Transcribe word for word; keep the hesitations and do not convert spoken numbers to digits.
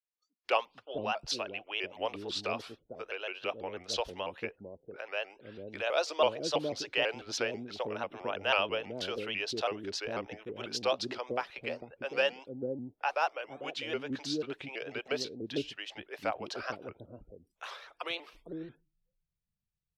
dump all that slightly weird and wonderful stuff that they loaded up on in the soft market, and then, you know, as the market softens again, the same, it's not going to happen right now, but in two or three years' time we could see it happening, will it start to come back again? And then, at that moment, would you ever consider looking at an admitted distribution if that were to happen? I mean,